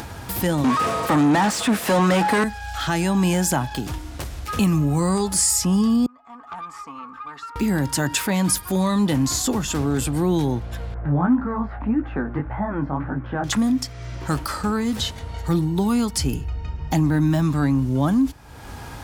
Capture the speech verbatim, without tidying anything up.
Film from master filmmaker Hayao Miyazaki. In worlds seen and unseen, where spirits are transformed and sorcerers rule, one girl's future depends on her judgment, her courage, her loyalty, and remembering one